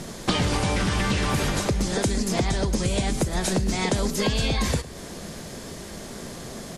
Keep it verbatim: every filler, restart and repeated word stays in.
Doesn't matter where, doesn't matter when.